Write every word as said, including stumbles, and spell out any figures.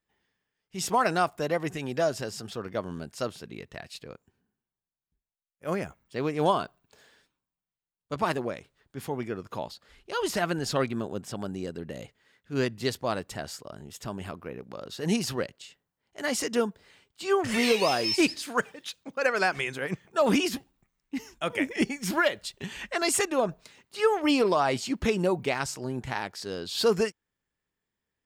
He's smart enough that everything he does has some sort of government subsidy attached to it. Oh, yeah. Say what you want. But by the way, before we go to the calls, you know, I was having this argument with someone the other day who had just bought a Tesla, and he was telling me how great it was. And he's rich. And I said to him, do you realize... he's rich? Whatever that means, right? No, he's... Okay. He's rich. And I said to him, do you realize you pay no gasoline taxes so that